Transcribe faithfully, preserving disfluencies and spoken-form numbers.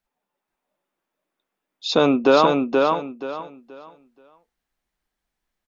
Sanda?